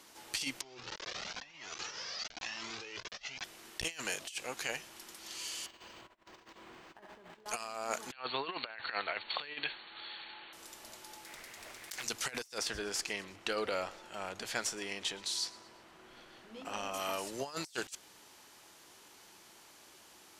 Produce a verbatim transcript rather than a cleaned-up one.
people damage, and they hate damage. Okay. Uh, now, as a little background, I've played the predecessor to this game, Dota, uh, Defense of the Ancients, uh, once or